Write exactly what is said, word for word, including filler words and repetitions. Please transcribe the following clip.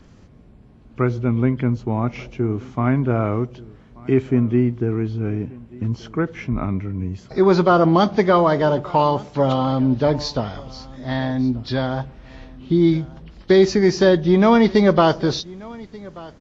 President Lincoln's watch to find out if indeed there is a inscription underneath. It was about a month ago I got a call from Doug Stiles, and uh, he basically said, do you know anything about this?